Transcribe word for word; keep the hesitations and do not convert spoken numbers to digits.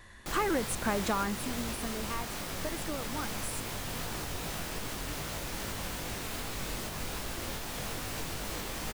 Pirates, cried John, seizing his Sunday hat. Let us go at once.